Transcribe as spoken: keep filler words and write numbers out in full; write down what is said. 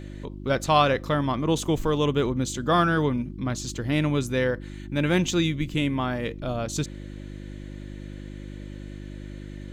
that taught at Claremont Middle School for a little bit with Mister Garner when my sister Hannah was there. And then eventually you became my uh, sister.